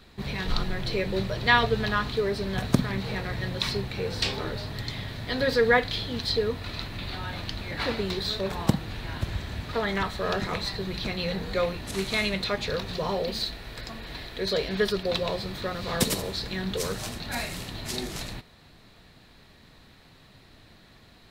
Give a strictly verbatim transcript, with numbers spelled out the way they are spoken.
pan on our table, but now the binoculars and the frying pan are in the suitcase of ours. And there's a red key too. Could be useful. Probably not for our house because we can't even go. We can't even touch our walls. There's like invisible walls in front of our walls and door.